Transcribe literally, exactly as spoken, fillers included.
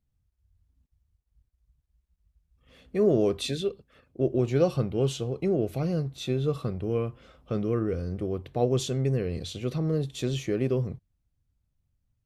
因为我其实我我觉得很多时候，因为我发现其实很多很多人，就我包括身边的人也是，就他们其实学历都很